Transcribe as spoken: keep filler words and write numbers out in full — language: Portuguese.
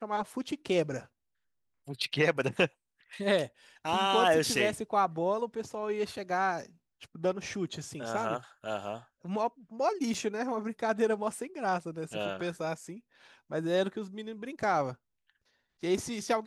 chamava Fute Quebra. Fute Quebra? É. Que enquanto Ah, você eu sei. estivesse com a bola, o pessoal ia chegar, tipo, dando chute, assim, sabe? Aham, aham. Mó, mó lixo, né? Uma brincadeira mó sem graça, né? Se for Ah. pensar assim. Mas era o que os meninos brincavam. E aí, se, se alguém